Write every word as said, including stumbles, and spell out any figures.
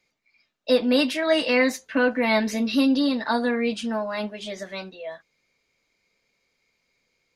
It majorly airs programs in Hindi and other regional languages of India.